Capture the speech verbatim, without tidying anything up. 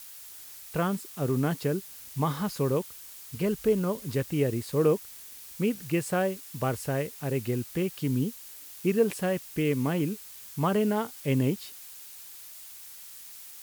ᱴᱨᱟᱱᱥᱼᱚᱨᱩᱱᱟᱪᱚᱞ ᱢᱟᱦᱟᱥᱚᱲᱚᱠ, ᱜᱮᱞᱯᱮ ᱱᱚᱝ ᱡᱟᱹᱛᱤᱭᱟᱹᱨᱤ ᱥᱚᱲᱚᱠ, ᱢᱤᱛᱜᱮᱥᱟᱭ ᱵᱟᱨᱥᱟᱭ ᱟᱨᱮᱜᱮᱞ ᱯᱮ ᱠᱤᱢᱤ (ᱤᱨᱟᱹᱞᱥᱟᱭ ᱯᱮ ᱢᱟᱭᱤᱞ) ᱢᱟᱨᱮᱱᱟᱜ ᱮᱱ ᱮᱭᱤᱪ